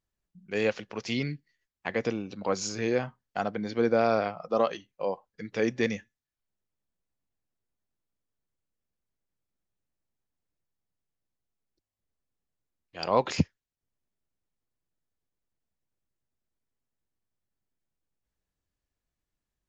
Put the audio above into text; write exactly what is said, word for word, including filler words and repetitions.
اللي هي في البروتين، حاجات المغذيه. انا بالنسبه لي ده ده رايي. اه انت ايه الدنيا؟ يا راجل.